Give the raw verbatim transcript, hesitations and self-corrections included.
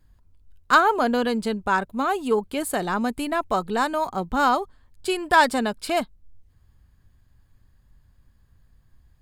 આ મનોરંજન પાર્કમાં યોગ્ય સલામતીના પગલાંનો અભાવ ચિંતાજનક છે.